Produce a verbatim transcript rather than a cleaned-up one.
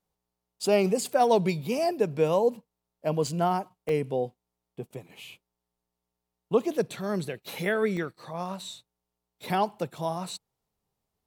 saying, this fellow began to build and was not able to finish. Look at the terms there. Carry your cross, count the cost.